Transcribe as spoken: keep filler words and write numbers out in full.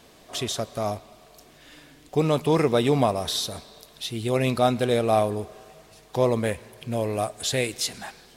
kaksisataa. Kun on turva Jumalassa, Sionin kantelee laulu kolme nolla seitsemän.